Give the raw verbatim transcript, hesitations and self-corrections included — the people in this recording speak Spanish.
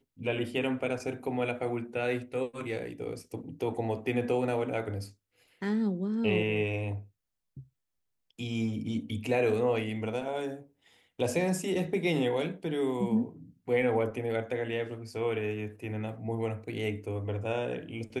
La eligieron para hacer como la facultad de historia y todo eso, to- todo, como tiene toda una volada con eso. Ah, wow. Eh, y, y, y claro, ¿no? Y en verdad eh, la sede en sí es pequeña igual, pero bueno, igual tiene harta calidad de profesores, ellos tienen unos muy buenos proyectos, en verdad. Lo